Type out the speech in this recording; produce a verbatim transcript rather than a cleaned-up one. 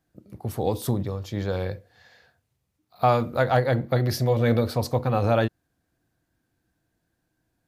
Kufu odsúdil, čiže a ak, ak, ak by si možno niekto chcel Skokana zahradiť